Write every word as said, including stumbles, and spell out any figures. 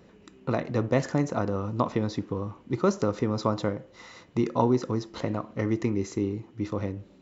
like the best kinds are the not famous people because the famous ones right they always always plan out everything they say beforehand